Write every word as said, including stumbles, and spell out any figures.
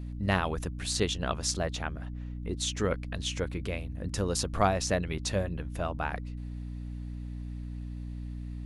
Now, with the precision of a sledgehammer, it struck and struck again until the surprised enemy turned and fell back.